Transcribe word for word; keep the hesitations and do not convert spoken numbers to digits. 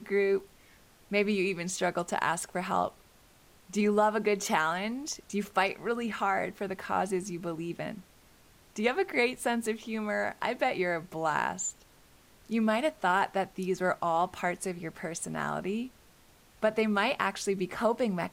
group. Maybe you even struggle to ask for help. Do you love a good challenge? Do you fight really hard for the causes you believe in? Do you have a great sense of humor? I bet you're a blast. You might have thought that these were all parts of your personality, but they might actually be coping mechanisms